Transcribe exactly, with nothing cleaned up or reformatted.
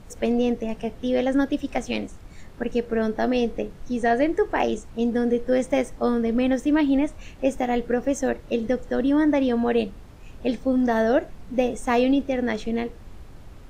pendiente a que active las notificaciones, porque prontamente, quizás en tu país, en donde tú estés o donde menos te imagines, estará el profesor, el doctor Iván Darío Moreno, el fundador de Zion International